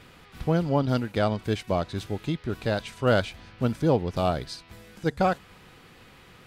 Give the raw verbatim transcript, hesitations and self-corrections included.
Twin one hundred gallon fish boxes will keep your catch fresh when filled with ice. The cock